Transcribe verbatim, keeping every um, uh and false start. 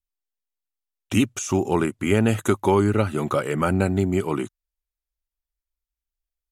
Tipsu oli pienehkö koira, jonka emännän nimi oli